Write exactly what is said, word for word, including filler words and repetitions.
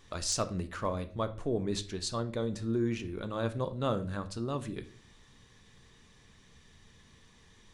I suddenly cried, "My poor mistress, I am going to lose you, and I have not known how to love you."